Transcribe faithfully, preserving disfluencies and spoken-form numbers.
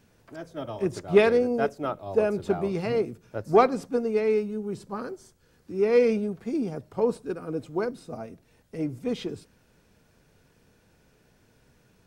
That's not all it's, it's about. Getting That's not all them it's to about. behave. That's what has been the A A U response? The A A U P has posted on its website a vicious